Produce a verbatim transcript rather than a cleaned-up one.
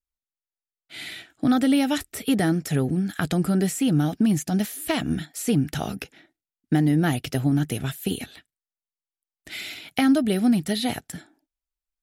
Hon hade levat i den tron att de kunde simma åtminstone fem simtag, men nu märkte hon att det var fel. Ändå blev hon inte rädd.